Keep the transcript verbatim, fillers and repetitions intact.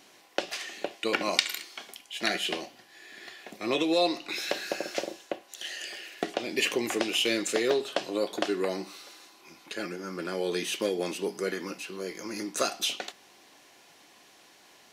Don't know. It's nice though. Another one. I think this come from the same field, although I could be wrong. Can't remember now. All these small ones look very much alike. I mean, in fact,